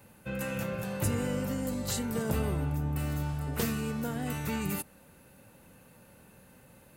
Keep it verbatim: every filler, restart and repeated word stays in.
Didn't you know we might be